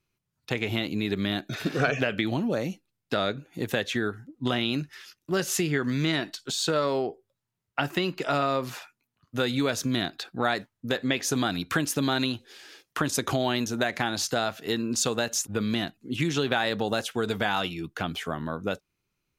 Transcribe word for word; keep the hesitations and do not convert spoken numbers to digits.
Take a hint, you need a mint. Right. That'd be one way, Doug, if that's your lane. Let's see here, mint. So I think of the U S Mint, right? That makes the money, prints the money, prints the coins and that kind of stuff. And so that's the mint. Hugely valuable. That's where the value comes from. Or that.